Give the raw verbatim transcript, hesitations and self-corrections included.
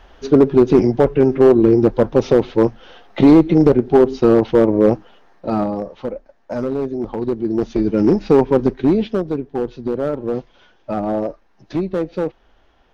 is going to play an important role in the purpose of uh, creating the reports uh, for uh, uh, for analyzing how the business is running. So for the creation of the reports, there are uh, uh, three types of